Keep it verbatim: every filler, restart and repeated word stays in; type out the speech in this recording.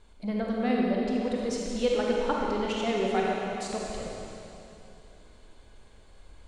In another moment, he would have disappeared like a puppet in a show if I had not stopped him.